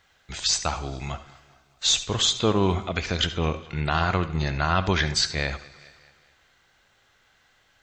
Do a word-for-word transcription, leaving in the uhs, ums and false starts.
vztahům z prostoru, abych tak řekl, národně náboženského.